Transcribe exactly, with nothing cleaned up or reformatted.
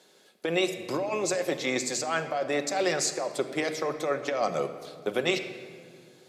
Beneath bronze effigies designed by the Italian sculptor Pietro Torrigiano, the Venetian